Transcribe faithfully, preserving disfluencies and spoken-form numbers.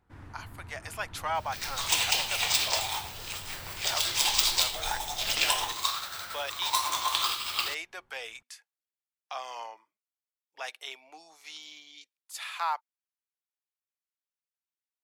I forget. It's like Trial by Combat. I think that's what I recently discovered. But each they debate um like a movie top